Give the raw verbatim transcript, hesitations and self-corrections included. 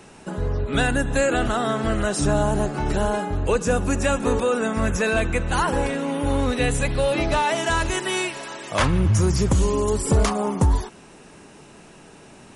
मैंने तेरा नाम नशा रखा, ओ जब जब बोले मुझे लगता है यूं जैसे कोई गाय रागिनी। हम तुझको सनम